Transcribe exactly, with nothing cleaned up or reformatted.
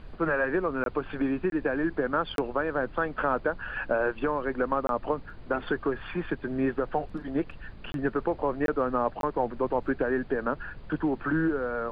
Dans la ville, on a la possibilité d'étaler le paiement sur vingt, vingt-cinq, trente ans euh, via un règlement d'emprunt. Dans ce cas-ci, c'est une mise de fonds unique qui ne peut pas provenir d'un emprunt dont on peut étaler le paiement. Tout au plus, euh,